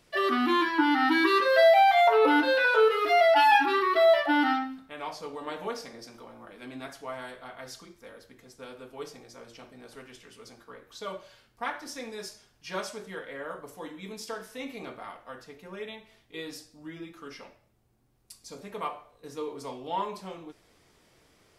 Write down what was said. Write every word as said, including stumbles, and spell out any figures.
And also where my voicing isn't going right. I mean, that's why I, I, I squeaked there, is because the, the voicing as I was jumping those registers wasn't correct. So practicing this just with your air before you even start thinking about articulating is really crucial. So think about as though it was a long tone with